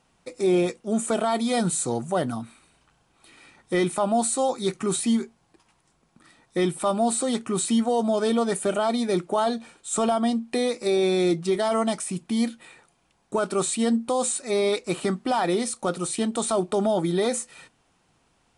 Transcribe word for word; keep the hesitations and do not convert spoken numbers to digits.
Eh, un Ferrari Enzo, bueno, el famoso y exclusivo el famoso y exclusivo modelo de Ferrari del cual solamente eh, llegaron a existir cuatrocientos eh, ejemplares, cuatrocientos automóviles,